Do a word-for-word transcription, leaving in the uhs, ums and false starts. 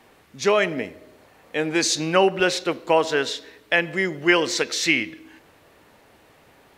Join me in this noblest of causes, and we will succeed.